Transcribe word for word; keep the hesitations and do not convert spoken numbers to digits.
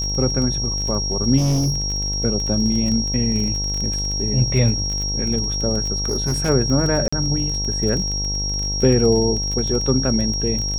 pero también se preocupaba por mí, pero también eh, este, entiendo, él le gustaba estas cosas, ¿sabes? ¿No? Era, era muy especial, pero pues yo tontamente